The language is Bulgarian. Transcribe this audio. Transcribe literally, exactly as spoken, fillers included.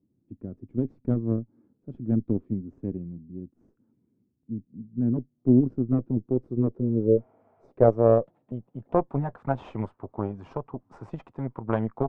Човек си казва, сега ще гледам този филм за сериен убиец. И на едно полусъзнателно, подсъзнателно ниво си казва, и, и той по някакъв начин ще му успокои, защото с всичките ми проблеми, колко